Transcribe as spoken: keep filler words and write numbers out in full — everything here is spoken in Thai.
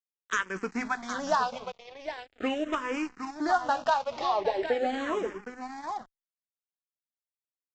อ่านหนังสือพิมพ์วันนี้หรือยังวันนี้หรือยังรู้ไหมรู้เรื่องนั้นกลายเป็นข่าวใหญ่ไปแล้วไปแล้ว